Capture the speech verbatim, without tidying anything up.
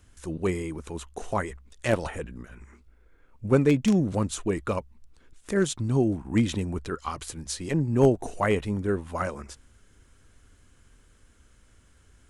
the way with those quiet, addle-headed men. When they do once wake up, there's no reasoning with their obstinacy and no quieting their violence.